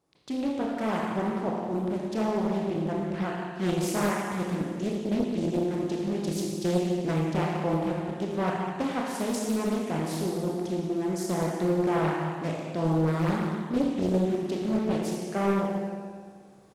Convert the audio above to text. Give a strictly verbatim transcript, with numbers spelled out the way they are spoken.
จึงได้ประกาศวันขอบคุณพระเจ้าให้เป็นวันพักแห่งชาติไทยทั้งเอ็ดในปีหนึ่งพันเจ็ดร้อยเจ็ดสิบเจ็ดหลังจากกองทัพปฏิวัติได้หักไซเซียในการสู้รบที่เมืองซาโตกาและต่อมาในปีหนึ่งพันเจ็ดร้อยแปดสิบเก้า